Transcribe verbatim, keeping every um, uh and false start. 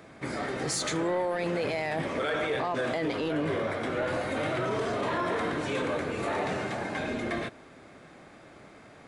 Just drawing the air up and in.